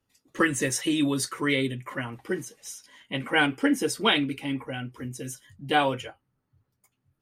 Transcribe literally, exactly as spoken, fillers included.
Princess He was created Crown Princess, and Crown Princess Wang became Crown Princess Dowager.